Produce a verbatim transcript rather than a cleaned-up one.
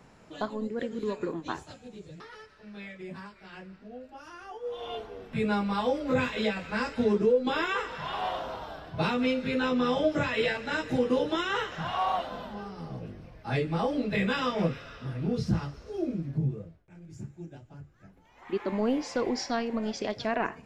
tahun dua ribu dua puluh empat. Medihakan ku mau tina maung rakyatna kudu mah pamimpinna maung rakyatna kudu mah ai maung teh naon manusia unggul yang bisa ku dapatkan. Ditemui seusai mengisi acara,